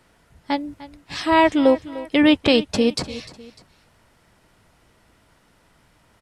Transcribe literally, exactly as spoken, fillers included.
and hair looked irritated.